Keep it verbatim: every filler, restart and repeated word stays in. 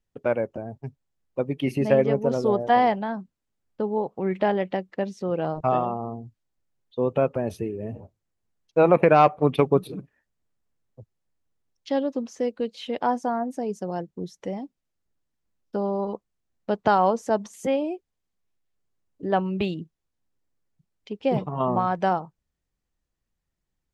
पता रहता है। कभी किसी नहीं, साइड में जब वो चला सोता जाएगा। है ना तो वो उल्टा लटक कर सो रहा होता है। हाँ, सोता तो ऐसे ही है। चलो फिर आप पूछो कुछ। चलो तुमसे कुछ आसान सा ही सवाल पूछते हैं। तो बताओ, सबसे लंबी, ठीक है, हाँ। मादा